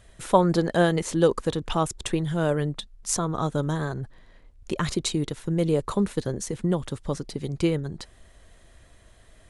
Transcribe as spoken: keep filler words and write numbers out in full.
fond and earnest look that had passed between her and some other man, the attitude of familiar confidence if not of positive endearment.